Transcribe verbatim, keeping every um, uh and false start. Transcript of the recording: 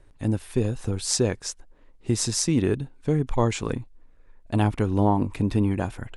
In the fifth or sixth, he succeeded very partially, and after long continued effort.